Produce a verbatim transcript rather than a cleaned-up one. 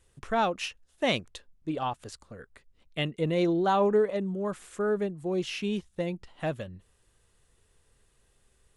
Prouch thanked the office clerk, and in a louder and more fervent voice she thanked heaven.